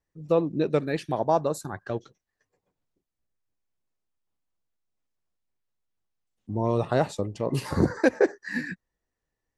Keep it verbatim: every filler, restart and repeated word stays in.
نفضل نقدر نعيش مع بعض اصلا على الكوكب. ما هو هيحصل ان شاء الله.